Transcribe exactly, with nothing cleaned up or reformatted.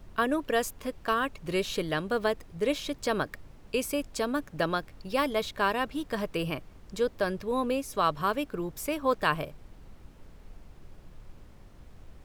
अनुप्रस्थ काट दृश्य लंबवत दृश्य चमक, इसे चमक दमक या लश्कारा भी कहते हैं, जो तंतुओं में स्वाभाविक रूप से होता है।